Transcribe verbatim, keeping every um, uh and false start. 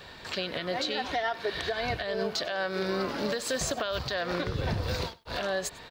clean energy. And um, this is about um, uh,